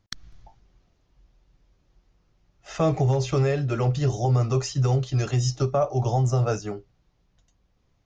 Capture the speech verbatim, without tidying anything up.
Fin conventionnelle de l'Empire romain d'Occident qui ne résiste pas aux grandes invasions.